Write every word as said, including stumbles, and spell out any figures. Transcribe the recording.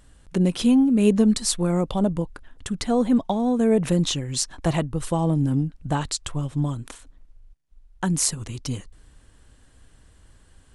Then the king made them to swear upon a book to tell him all their adventures that had befallen them that twelvemonth. And so they did.